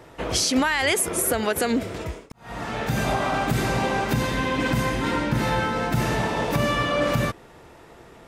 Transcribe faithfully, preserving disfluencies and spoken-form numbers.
Și mai ales să învățăm.